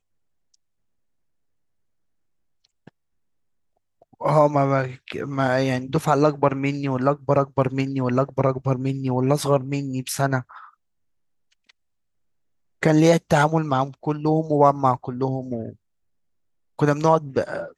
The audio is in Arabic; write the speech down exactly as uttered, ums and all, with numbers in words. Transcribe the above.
اه ما ما ما- يعني الدفعة اللي أكبر مني واللي أكبر أكبر مني واللي أكبر أكبر مني واللي أصغر مني بسنة. كان ليا التعامل معهم كلهم ومع كلهم، وكنا بنقعد